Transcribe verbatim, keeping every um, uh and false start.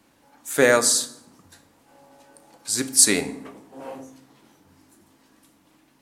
Vers siebzehn.